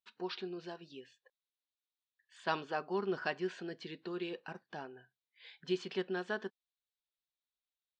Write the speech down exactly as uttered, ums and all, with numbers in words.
в пошлину за въезд. Сам Загор находился на территории Артана. Десять лет назад